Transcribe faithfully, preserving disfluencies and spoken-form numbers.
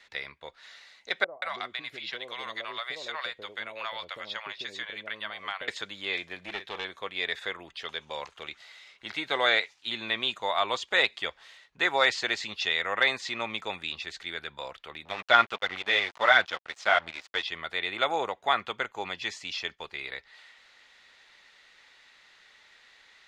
tempo. E però, però a beneficio di coloro che non l'avessero letto, per una volta facciamo un'eccezione, riprendiamo in mano il pezzo di ieri del direttore del Corriere Ferruccio De Bortoli. Il titolo è Il nemico allo specchio. Devo essere sincero, Renzi non mi convince, scrive De Bortoli, non tanto per le idee e il coraggio, apprezzabili specie in materia di lavoro, quanto per come gestisce il potere.